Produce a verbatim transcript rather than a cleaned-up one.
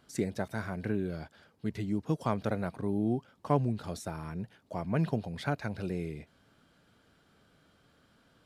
เสียงจากทหารเรือวิทยุเพื่อความตระหนักรู้ข้อมูลข่าวสารความมั่นคงของชาติทางทะเล